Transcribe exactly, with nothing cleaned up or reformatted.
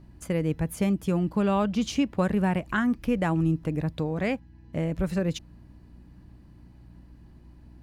essere dei pazienti oncologici può arrivare anche da un integratore. Eh, professore